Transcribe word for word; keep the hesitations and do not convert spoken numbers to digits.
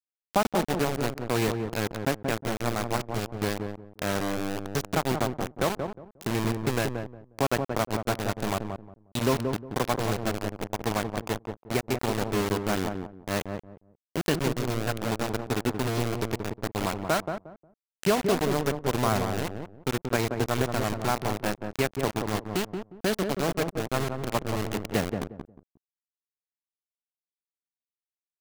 Pan powiedział, że to jest kwestia związana właśnie ze sprawozdawczością, czyli musimy składać sprawozdanie na temat ilości prowadzonych narzędzi opakowań, jakiego one były rodzaju. I też między innymi na ten obowiązek, który wykonujemy do piętnastego marca. Piąty obowiązek formalny, który tutaj jeszcze zamyka nam plafą te pierwsze obowiązki, to jest obowiązek związany z prowadzeniem ewidencji.